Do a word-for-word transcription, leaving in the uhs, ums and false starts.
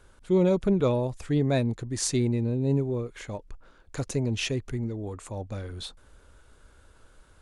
Through an open door, three men could be seen in an inner workshop, cutting and shaping the wood for bows.